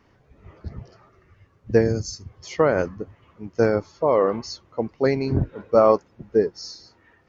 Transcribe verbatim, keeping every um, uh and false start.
There's a thread in their forums complaining about this.